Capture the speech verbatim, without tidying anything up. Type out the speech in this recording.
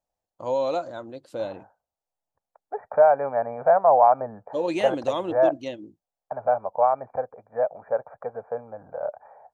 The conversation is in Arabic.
هو لا يا عم، ليه كفايه عليه. مش كفايه عليهم يعني، فاهم؟ هو عامل هو جامد، هو عامل الدور جامد. انا فاهمك، هو عامل ثلاث اجزاء ومشارك في كذا فيلم.